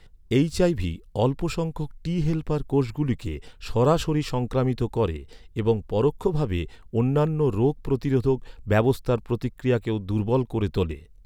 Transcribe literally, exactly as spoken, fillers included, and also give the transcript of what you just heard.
HIV অল্প সংখ্যক টি helper কোষগুলিকে সরাসরি সংক্রামিত করে এবং পরোক্ষভাবে অন্যান্য রোগ প্রতিরোধক ব্যবস্থার প্রতিক্রিয়াকেও দুর্বল করে তোলে।